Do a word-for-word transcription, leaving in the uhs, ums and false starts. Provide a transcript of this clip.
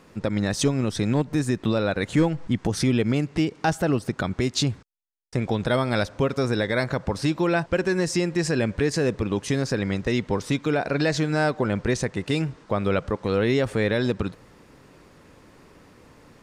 contaminación en los cenotes de toda la región y posiblemente hasta los de Campeche. Se encontraban a las puertas de la granja porcícola pertenecientes a la empresa de producciones alimentaria y porcícola relacionada con la empresa Quequén, cuando la Procuraduría Federal de Protección